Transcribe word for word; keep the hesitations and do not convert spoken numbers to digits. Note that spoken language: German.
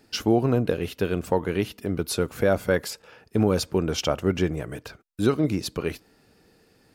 Geschworenen der Richterin vor Gericht im Bezirk Fairfax im U S-Bundesstaat Virginia mit. Sören Gies berichtet.